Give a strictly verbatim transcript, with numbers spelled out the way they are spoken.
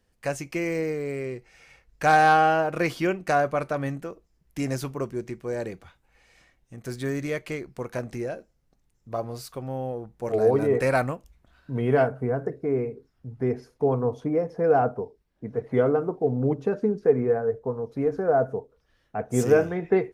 Casi que cada región, cada departamento tiene su propio tipo de arepa. Entonces yo diría que por cantidad vamos como por la Oye, delantera, ¿no? mira, fíjate que desconocía ese dato y te estoy hablando con mucha sinceridad, desconocí ese dato. Aquí Sí. realmente